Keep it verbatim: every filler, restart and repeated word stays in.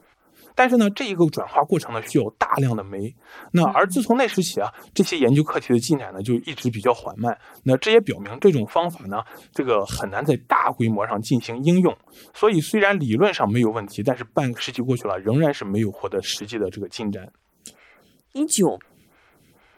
但是呢，这一个转化过程呢需要大量的酶。那而自从那时起啊，这些研究课题的进展呢就一直比较缓慢。那这也表明这种方法呢，这个很难在大规模上进行应用。所以虽然理论上没有问题，但是半个世纪过去了，仍然是没有获得实际的这个进展。一九